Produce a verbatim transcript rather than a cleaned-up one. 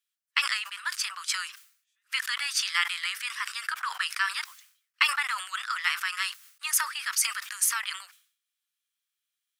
Anh ấy biến mất trên bầu trời. Việc tới đây chỉ là để lấy viên hạt nhân cấp độ bảy cao nhất. Anh ban đầu muốn ở lại vài ngày, nhưng sau khi gặp sinh vật từ sao địa ngục,